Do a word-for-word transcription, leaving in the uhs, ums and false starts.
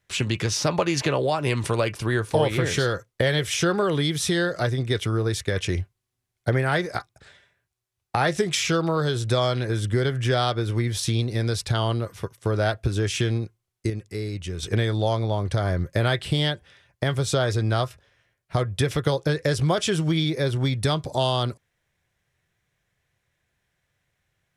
option because somebody's going to want him for like three or four oh, years. Oh, for sure. And if Shermer leaves here, I think it gets really sketchy. I mean, I I think Shermer has done as good of a job as we've seen in this town for, for that position in ages, in a long, long time. And I can't emphasize enough how difficult, as much as we as we dump on